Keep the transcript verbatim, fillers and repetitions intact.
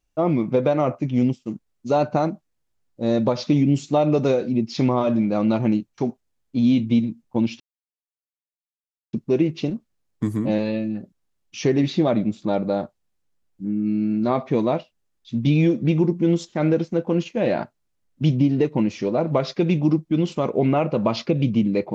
Tamam mı? Ve ben artık Yunus'um. Zaten e, başka Yunuslarla da iletişim halinde. Onlar hani çok iyi dil konuştukları için Hı hı. e, şöyle bir şey var Yunuslarda. Hmm, ne yapıyorlar? Şimdi bir, yu- bir grup Yunus kendi arasında konuşuyor ya. Bir dilde konuşuyorlar. Başka bir grup Yunus var. Onlar da başka bir dilde